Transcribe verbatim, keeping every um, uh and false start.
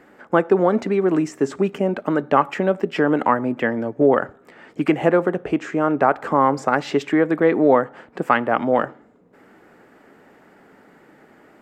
like the one to be released this weekend on the doctrine of the German army during the war. You can head over to patreon.com slash history of the Great War to find out more.